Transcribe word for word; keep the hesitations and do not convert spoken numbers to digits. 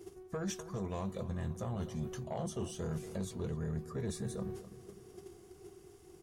first prologue of an anthology to also serve as literary criticism.